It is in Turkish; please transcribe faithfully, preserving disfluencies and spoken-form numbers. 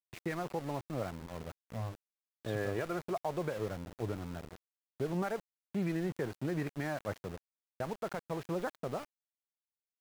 H T M L kodlamasını öğrendim orada. Ee, ya da mesela Adobe öğrendim o dönemlerde. Ve bunlar hep C V'nin içerisinde birikmeye başladı. Ya mutlaka çalışılacaksa da